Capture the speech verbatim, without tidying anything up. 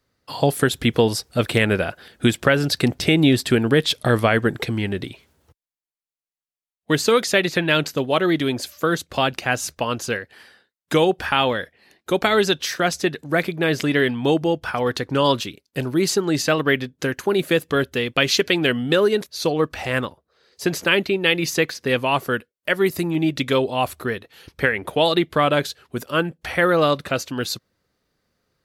all First Peoples of Canada, whose presence continues to enrich our vibrant community. We're so excited to announce the What Are We Doing's first podcast sponsor, GoPower. GoPower is a trusted, recognized leader in mobile power technology and recently celebrated their twenty-fifth birthday by shipping their millionth solar panel. Since nineteen ninety-six, they have offered everything you need to go off-grid, pairing quality products with unparalleled customer support.